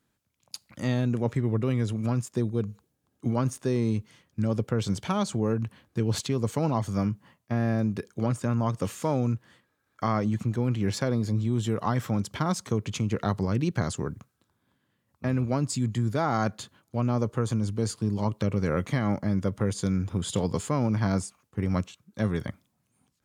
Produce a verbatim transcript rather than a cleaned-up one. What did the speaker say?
And what people were doing is once they would, once they know the person's password, they will steal the phone off of them. And once they unlock the phone, uh, you can go into your settings and use your iPhone's passcode to change your Apple I D password. And once you do that, well, now the person is basically locked out of their account, and the person who stole the phone has pretty much everything.